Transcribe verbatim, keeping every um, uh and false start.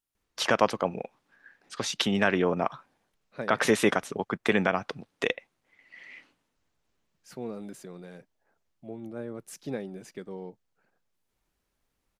き方とかも少し気になるようなはい。学生生活を送ってるんだなと思って。そうなんですよね。問題は尽きないんですけど、